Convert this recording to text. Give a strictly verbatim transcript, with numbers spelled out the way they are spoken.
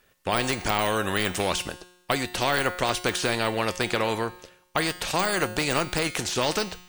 Finding power and reinforcement. Are you tired of prospects saying, I want to think it over? Are you tired of being an unpaid consultant?